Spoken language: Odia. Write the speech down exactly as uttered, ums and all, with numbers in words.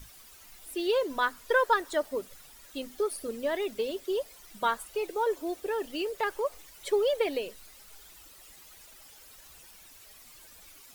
ସିଏ ମାତ୍ର ପାଞ୍ଚ ଫୁଟ, କିନ୍ତୁ ଶୂନ୍ୟରେ ଡେଇଁକି ବାସ୍କେଟବଲ ହୁପ୍ର ରିମ୍‌ଟାକୁ ଛୁଇଁ ଦେଲେ।